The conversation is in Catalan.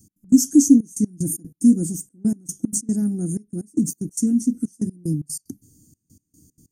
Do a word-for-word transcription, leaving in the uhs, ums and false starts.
Busca solucions efectives als problemes considerant les regles, instruccions i procediments.